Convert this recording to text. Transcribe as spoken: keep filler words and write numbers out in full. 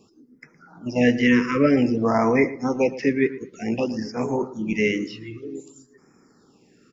Nzagira abanzi bawe nk'agatebe ukandagizaho ibirenge